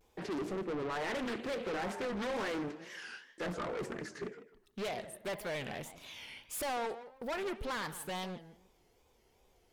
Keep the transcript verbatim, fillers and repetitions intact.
Some people are like, I didn't get picked, but I still joined. That's always nice too. Yes, that's very nice. So what are your plans then